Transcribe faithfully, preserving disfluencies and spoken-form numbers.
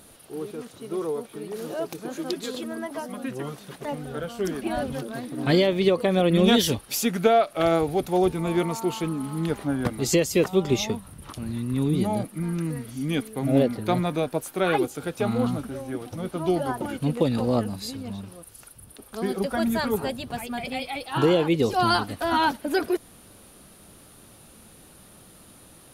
О, сейчас здорово вообще видно. Хорошо видно. А я в видеокамеру не Меня увижу? Всегда, э, вот Володя, наверное, слушай, нет, наверное. Если я свет выключу, не, не увидно. Ну, нет, по-моему, там да? надо подстраиваться. Хотя а -а -а. можно это сделать, но это долго будет. Ну понял, ладно, все. Ладно. Ты, ты хоть сам сходи, посмотри. Да я видел в том видео.